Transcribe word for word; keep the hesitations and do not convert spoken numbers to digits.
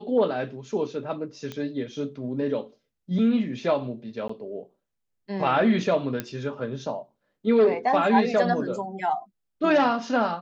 过来读硕士，他们其实也是读那种英语项目比较多，法语项目的其实很少，因为法语项目的对啊，是啊，